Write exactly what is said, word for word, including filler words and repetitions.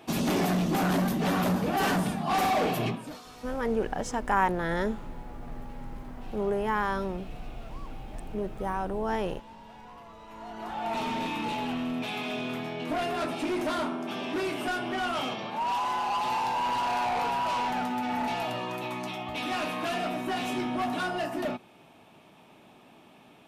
นั่นวันหยุดราชการนะรู้หรือยังหยุดยาวด้วย